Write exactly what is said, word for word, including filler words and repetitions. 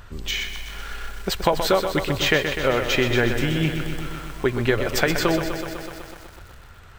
This pops up, we can check our change I D, we can give it a title.